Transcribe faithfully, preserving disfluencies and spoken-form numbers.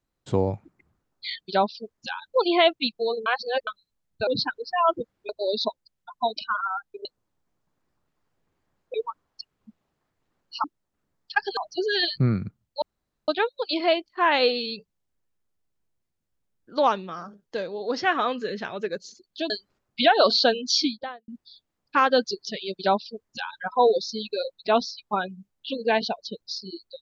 说，比较复杂。如果你还比国的妈现在讲的，我想一下要怎么学国的手机，然后它有点规划。好，它可能就是嗯，我我觉得慕尼黑太乱吗？对我我现在好像只能想到这个词，就比较有生气，但它的组成也比较复杂。然后我是一个比较喜欢住在小城市的